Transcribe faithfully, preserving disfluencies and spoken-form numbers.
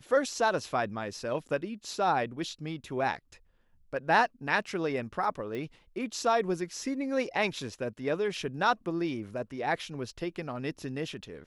first satisfied myself that each side wished me to act, but that, naturally and properly, each side was exceedingly anxious that the other should not believe that the action was taken on its initiative.